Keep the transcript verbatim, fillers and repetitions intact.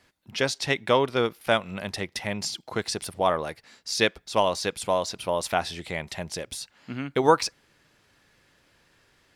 Just take go to the fountain and take ten quick sips of water, like sip, swallow, sip, swallow, sip, swallow as fast as you can, ten sips. Mm-hmm. It works